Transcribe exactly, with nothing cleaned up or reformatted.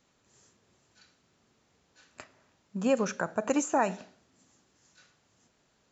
девушка потрясай